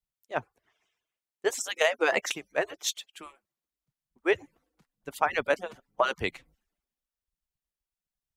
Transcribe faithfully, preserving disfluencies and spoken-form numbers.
yeah, this is a game where I actually managed to win the final battle on a pig.